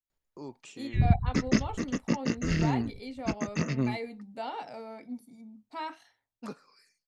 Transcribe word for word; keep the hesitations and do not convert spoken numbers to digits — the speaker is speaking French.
Et heu, OK. à un moment, je me prends une vague et genre, heu, mon maillot de bain, heu, il il part.